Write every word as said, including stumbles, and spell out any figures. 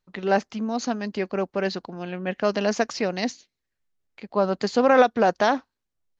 Porque lastimosamente yo creo por eso, como en el mercado de las acciones, que cuando te sobra la plata,